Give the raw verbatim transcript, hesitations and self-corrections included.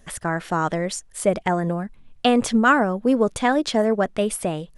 ask our fathers," said Eleanor, "and tomorrow we will tell each other what they say."